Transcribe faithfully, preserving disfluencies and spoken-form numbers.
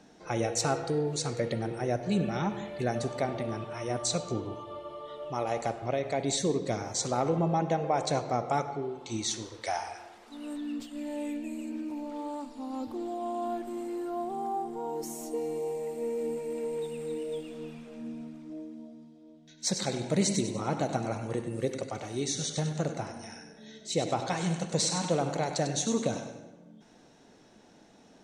Ayat satu sampai dengan ayat lima dilanjutkan dengan ayat sepuluh. Malaikat mereka di surga selalu memandang wajah Bapa-Ku di surga. Sekali peristiwa, datanglah murid-murid kepada Yesus dan bertanya, "Siapakah yang terbesar dalam kerajaan surga?"